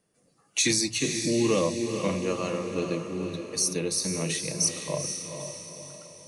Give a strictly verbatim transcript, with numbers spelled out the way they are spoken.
چیزی که او را آنجا قرار داده بود، استرس ناشی از کار